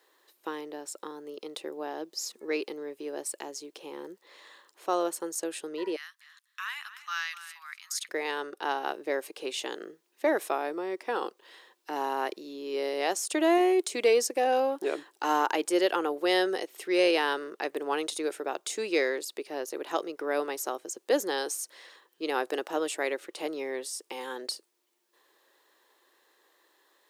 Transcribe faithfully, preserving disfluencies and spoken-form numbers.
find us on the interwebs. Rate and review us as you can. Follow us on social media. I applied for Instagram uh, verification. Verify my account. Uh, yesterday, two days ago. Yeah. Uh, I did it on a whim at three a.m. I've been wanting to do it for about two years because it would help me grow myself as a business. You know, I've been a published writer for ten years, and